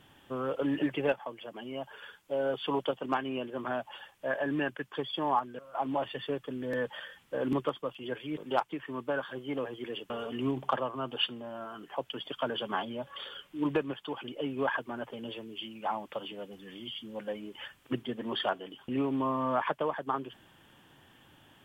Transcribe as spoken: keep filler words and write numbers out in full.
الالتفاف حول الجمعية. السلطات المعنية لزمها الماء بالبريسيون على المؤسسات المنتصبة في جرجير اللي يعطيه في مبالغ هزيلة وهزيلة جدا. اليوم قررنا باش نحطوا استقالة جماعية والباب مفتوح لأي واحد معناتها ينجم يجي يعاون ترجيع هذا الجرجيسي ولا يمد يد المساعدة ليه. اليوم حتى واحد ما عنده